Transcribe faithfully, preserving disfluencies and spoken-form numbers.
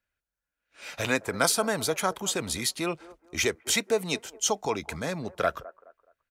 Hned na samém začátku jsem zjistil, že připevnit cokoliv k mému traktu